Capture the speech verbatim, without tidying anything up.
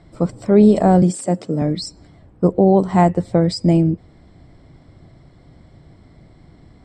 for three early settlers who all had the first name